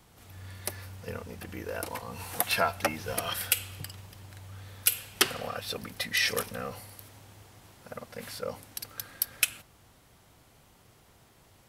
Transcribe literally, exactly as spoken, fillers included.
They don't need to be that long. I'll chop these off. Watch, they'll be too short now. I don't think so.